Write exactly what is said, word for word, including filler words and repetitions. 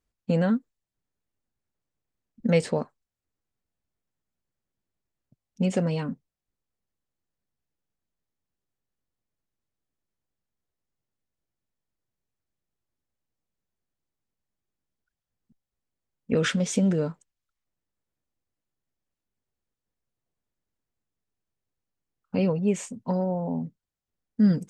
你呢？没错，你怎么样？有什么心得？很有意思哦。嗯，